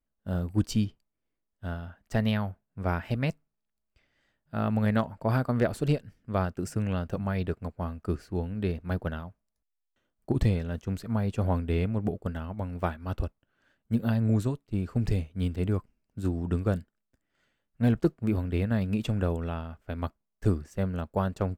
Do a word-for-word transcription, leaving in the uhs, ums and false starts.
uh, Gucci, uh, Chanel và Hermes. À, một ngày nọ có hai con vẹo xuất hiện và tự xưng là thợ may được Ngọc Hoàng cử xuống để may quần áo. Cụ thể là chúng sẽ may cho hoàng đế một bộ quần áo bằng vải ma thuật. Những ai ngu dốt thì không thể nhìn thấy được dù đứng gần. Ngay lập tức vị hoàng đế này nghĩ trong đầu là phải mặc thử xem là quan trong